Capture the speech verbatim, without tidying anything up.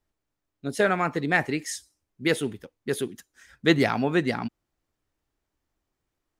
Non sei un amante di Matrix? Via subito, via subito. Vediamo, vediamo.